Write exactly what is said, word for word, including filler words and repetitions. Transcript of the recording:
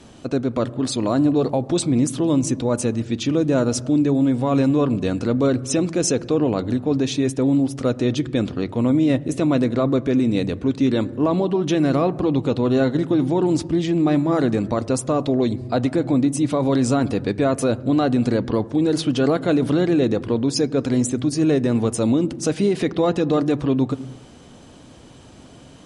Pe parcursul anilor au pus ministrul în situația dificilă de a răspunde unui val enorm de întrebări, semn că sectorul agricol, deși este unul strategic pentru economie, este mai degrabă pe linie de plutire. La modul general, producătorii agricoli vor un sprijin mai mare din partea statului, adică condiții favorizante pe piață. Una dintre propuneri sugera ca livrările de produse către instituțiile de învățământ să fie efectuate doar de producători